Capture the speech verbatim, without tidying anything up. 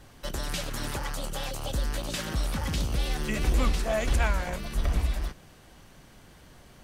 It's boot tag time.